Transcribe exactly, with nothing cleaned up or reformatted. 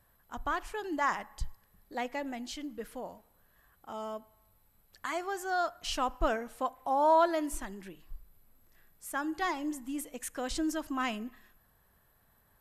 Apart from that, like I mentioned before, uh, I was a shopper for all and sundry. Sometimes these excursions of mine